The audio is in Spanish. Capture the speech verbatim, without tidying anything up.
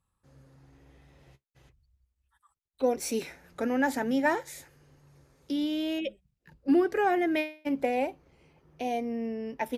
Con sí, con unas amigas y muy probablemente en a